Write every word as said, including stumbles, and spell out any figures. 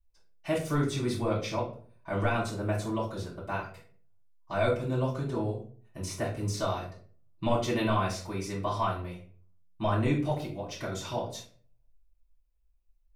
Head through to his workshop and round to the metal lockers at the back. I open the locker door and step inside. Modgen and I squeeze in behind me. My new pocket watch goes hot.